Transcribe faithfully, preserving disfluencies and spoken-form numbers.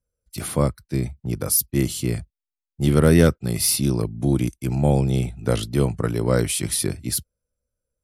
Артефакты, недоспехи, невероятная сила бури и молний, дождем проливающихся из